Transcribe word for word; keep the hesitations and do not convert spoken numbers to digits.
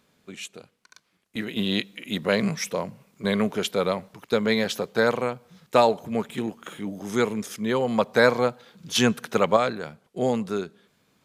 está. E, e, e bem não estão, nem nunca estarão, porque também esta terra, tal como aquilo que o Governo definiu, é uma terra de gente que trabalha, onde